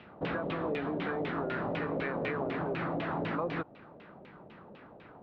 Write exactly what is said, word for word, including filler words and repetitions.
Definitely a new thing for getting downhill. Most of